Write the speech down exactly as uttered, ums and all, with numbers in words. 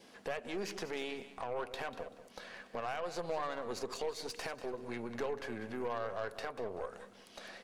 That used to be our temple. When I was a Mormon, it was the closest temple that we would go to to do our, our temple work.